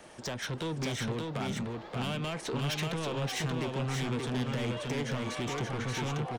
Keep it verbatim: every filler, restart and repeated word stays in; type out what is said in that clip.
চারশত বিশ ভোট নয় মার্চ অনুষ্ঠিত অবাধ শান্তিপূর্ণ নির্বাচনের দায়িত্বে সংশ্লিষ্ট প্রশাসন